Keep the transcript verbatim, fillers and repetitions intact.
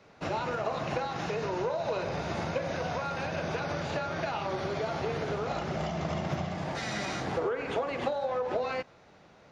Got her hooked up and rolling. Picked her front end and never shut her down. We got the end of the run. three twenty-four point